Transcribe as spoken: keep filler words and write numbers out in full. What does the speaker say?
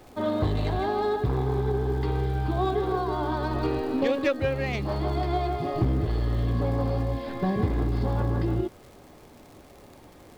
YouTube rin.